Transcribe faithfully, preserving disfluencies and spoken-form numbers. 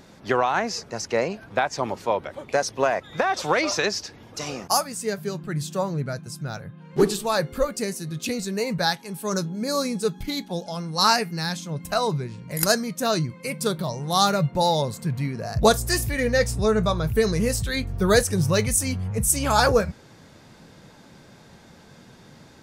Your eyes? That's gay? That's homophobic. That's black. That's racist. Damn. Obviously, I feel pretty strongly about this matter, which is why I protested to change the name back in front of millions of people on live national television. And let me tell you, it took a lot of balls to do that. Watch this video next to learn about my family history, the Redskins legacy, and see how I went